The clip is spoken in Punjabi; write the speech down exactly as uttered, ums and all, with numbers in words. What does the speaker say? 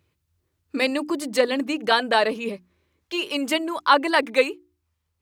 ਮੈਨੂੰ ਕੁੱਝ ਜਲਣ ਦੀ ਗੰਧ ਆ ਰਹੀ ਹੈ। ਕੀ ਇੰਜਣ ਨੂੰ ਅੱਗ ਲੱਗ ਗਈ?